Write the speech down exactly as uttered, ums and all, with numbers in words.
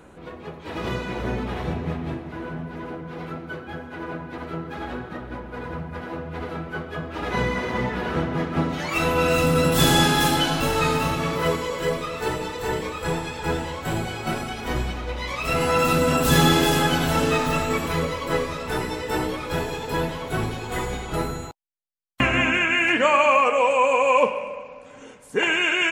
Figaro, Figaro.